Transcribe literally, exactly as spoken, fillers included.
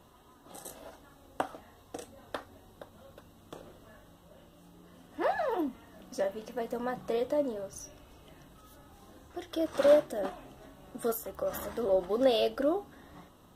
Hum, já vi que vai ter uma treta news. Por que treta? Você gosta do Lobo Negro